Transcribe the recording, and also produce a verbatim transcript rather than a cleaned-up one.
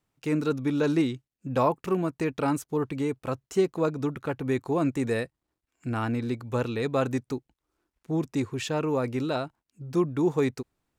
ಕೇಂದ್ರದ್ ಬಿಲ್ಲಲ್ಲಿ doctor ಮತ್ತೆ ಟ್ರಾನ್ಸ್ಪೋರ್ಟ್ಗೆ ಪ್ರತ್ಯೇಕ್ವಾಗ್ ದುಡ್ಡ್ ಕಟ್ಬೇಕು ಅಂತಿದೆ. ನಾನಿಲ್ಲಿಗ್ ಬರ್ಲೇಬಾರ್ದಿತ್ತು. ಪೂರ್ತಿ ಹುಷಾರೂ ಆಗಿಲ್ಲ, ದುಡ್ಡೂ ಹೋಯ್ತು.